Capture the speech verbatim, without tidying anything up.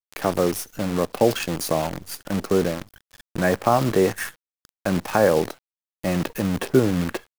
covers in Repulsion songs, including Napalm Death, Impaled, and Entombed.